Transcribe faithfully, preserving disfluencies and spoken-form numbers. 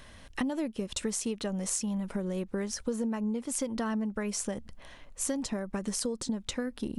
Another gift received on the scene of her labors was the magnificent diamond bracelet sent her by the Sultan of Turkey